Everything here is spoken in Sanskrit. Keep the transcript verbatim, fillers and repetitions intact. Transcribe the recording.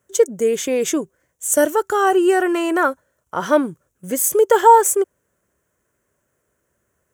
केषुचित् देशेषु सर्वकारीयर्णेन अहं विस्मितः अस्मि।